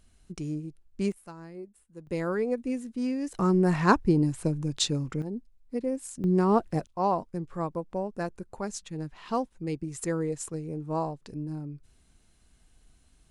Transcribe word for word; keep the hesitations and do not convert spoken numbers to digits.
Indeed, besides the bearing of these views on the happiness of the children, it is not at all improbable that the question of health may be seriously involved in them.